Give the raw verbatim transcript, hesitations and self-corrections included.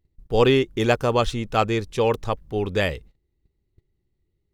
পরে এলাকাবাসী তাদের চড়থাপ্পড় দেয়